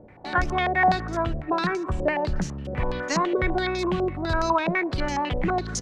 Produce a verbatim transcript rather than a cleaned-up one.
I get a growth mindset, then my brain will grow and get much